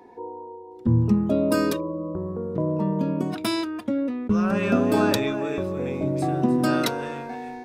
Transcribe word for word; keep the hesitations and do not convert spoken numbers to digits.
Fly away with me tonight.